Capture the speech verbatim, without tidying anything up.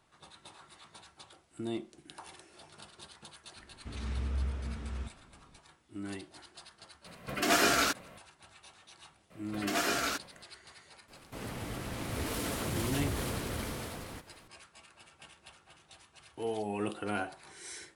Nee. Nee. Nee. Nee. Oh, look at that.